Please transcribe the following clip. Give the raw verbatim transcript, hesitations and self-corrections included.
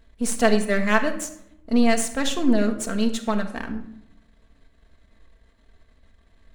He studies their habits, and he has special notes on each one of them.